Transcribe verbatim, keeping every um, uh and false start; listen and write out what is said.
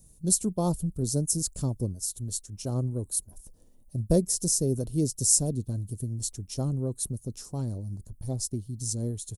Mister Boffin presents his compliments to Mister John Rokesmith, and begs to say that he has decided on giving Mister John Rokesmith a trial in the capacity he desires to